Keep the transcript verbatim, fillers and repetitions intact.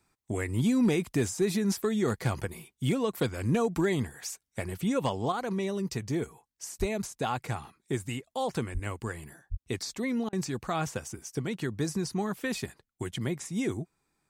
When you make decisions for your company, you look for the no-brainers. And if you have a lot of mailing to do, Stamps dot com is the ultimate no-brainer. It streamlines your processes to make your business more efficient, which makes you